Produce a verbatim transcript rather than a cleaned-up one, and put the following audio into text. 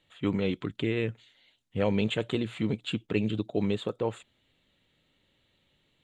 filme aí, porque realmente é aquele filme que te prende do começo até o fim.